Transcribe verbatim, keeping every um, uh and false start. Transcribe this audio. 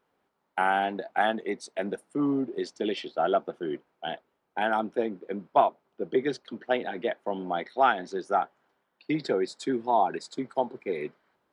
and and it's and the food is delicious. I love the food, right? And I'm thinking, but the biggest complaint I get from my clients is that keto is too hard, it's too complicated.